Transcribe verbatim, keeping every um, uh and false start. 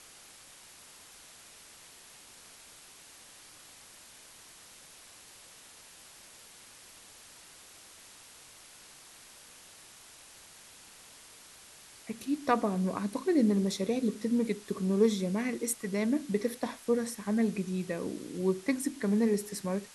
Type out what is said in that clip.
أكيد طبعا، وأعتقد إن المشاريع اللي بتدمج التكنولوجيا مع الاستدامة بتفتح فرص عمل جديدة وبتجذب كمان الاستثمارات